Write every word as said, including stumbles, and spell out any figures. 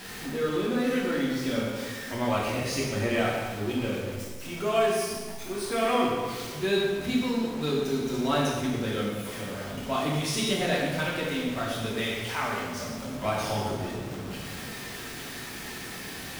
They're illuminated or you just go? I'm like, I can't stick my head out the window. You guys, what's going on? The people, the, the, the lines of people, they don't go around. But if you stick your head out, you kind of get the impression that they're carrying something. Right, honk a bit.